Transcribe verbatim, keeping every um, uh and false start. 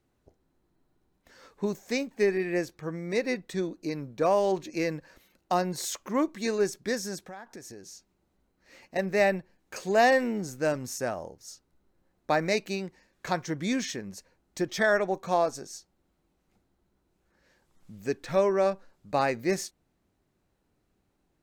who think that it is permitted to indulge in unscrupulous business practices and then cleanse themselves by making contributions to charitable causes. The Torah, by this